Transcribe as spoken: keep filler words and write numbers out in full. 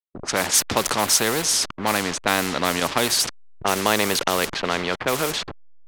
to this podcast series. My name is Dan and I'm your host. And my name is Alex and I'm your co-host.